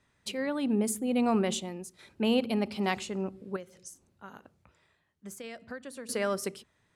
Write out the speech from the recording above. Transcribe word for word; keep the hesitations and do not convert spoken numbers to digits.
materially misleading omissions made in the connection with uh, the sale, purchase or sale of securities